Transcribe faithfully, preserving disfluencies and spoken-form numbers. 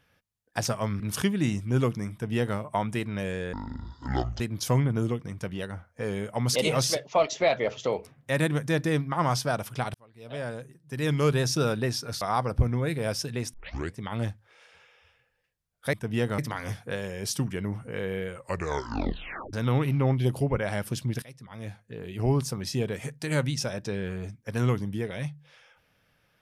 Altså om den frivillige nedlukning, der virker, og om det er den, øh, det er den tvungne nedlukning, der virker. Øh, og måske ja, det er også, svæ- folk svært ved at forstå. Ja, det er, det, er, det er meget, meget svært at forklare til folk. Jeg ved, ja. Det er noget af det, jeg sidder og læser og arbejder på nu, ikke? Jeg har læst rigtig mange, rigtig, der virker rigtig mange øh, studier nu. Øh, og der altså, nogle, i nogle af de der grupper, der har jeg fået smidt rigtig mange øh, i hovedet, som vi siger, at det her viser, at, øh, at nedlukningen virker, ikke?